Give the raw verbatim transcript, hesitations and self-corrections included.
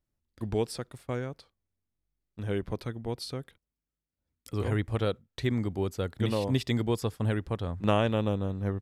Geburtstag gefeiert. Ein Harry Potter Geburtstag. Also ja. Harry Potter Themengeburtstag, genau. nicht, nicht den Geburtstag von Harry Potter. Nein, nein, nein, nein. Harry